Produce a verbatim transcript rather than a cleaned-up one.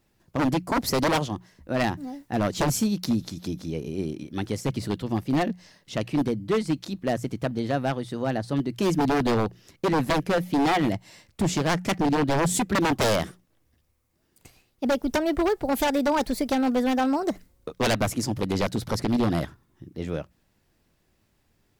Par exemple, des coupes, c'est de l'argent. Voilà. Ouais. Alors, Chelsea, qui, qui, qui, qui et Manchester, qui se retrouvent en finale, chacune des deux équipes, là, à cette étape déjà, va recevoir la somme de quinze millions d'euros. Et le vainqueur final touchera quatre millions d'euros supplémentaires. Eh bien, écoute, tant mieux pour eux, pourront faire des dons à tous ceux qui en ont besoin dans le monde. Voilà, parce qu'ils sont déjà tous presque millionnaires, les joueurs.